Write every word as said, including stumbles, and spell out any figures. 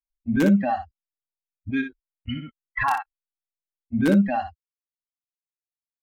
文化文化文化